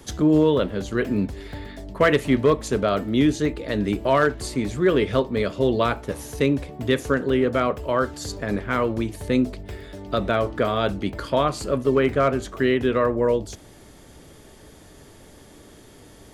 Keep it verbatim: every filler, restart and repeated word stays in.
school and has written quite a few books about music and the arts. He's really helped me a whole lot to think differently about arts and how we think about God because of the way God has created our worlds.